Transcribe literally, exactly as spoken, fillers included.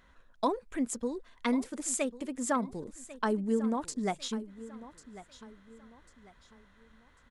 On principle, and for the sake of example, I will not let you.